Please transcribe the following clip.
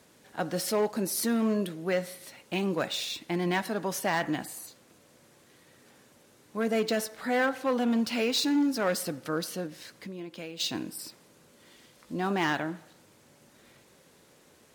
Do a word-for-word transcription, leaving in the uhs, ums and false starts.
of the soul consumed with anguish and ineffable sadness? Were they just prayerful lamentations or subversive communications? No matter.